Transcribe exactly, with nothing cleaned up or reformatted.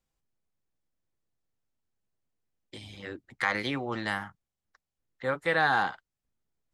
Eh, Calígula, creo que era.